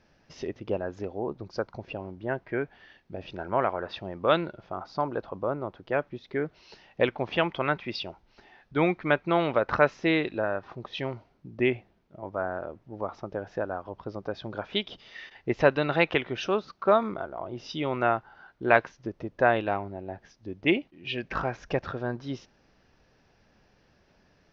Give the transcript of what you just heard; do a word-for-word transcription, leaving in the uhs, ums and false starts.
est égal à zéro, donc ça te confirme bien que bah, finalement la relation est bonne, enfin semble être bonne en tout cas, puisque elle confirme ton intuition. Donc maintenant on va tracer la fonction d, on va pouvoir s'intéresser à la représentation graphique, et ça donnerait quelque chose comme, alors ici on a l'axe de θ et là on a l'axe de d, je trace quatre-vingt-dix